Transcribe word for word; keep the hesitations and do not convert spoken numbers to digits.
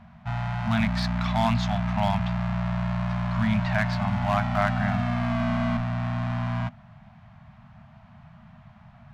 Linux console prompt, green text on black background.